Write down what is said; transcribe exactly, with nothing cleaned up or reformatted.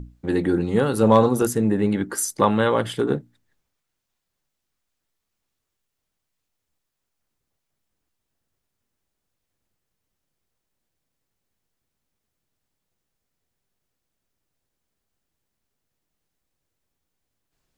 gibi de görünüyor. Zamanımız da senin dediğin gibi kısıtlanmaya başladı.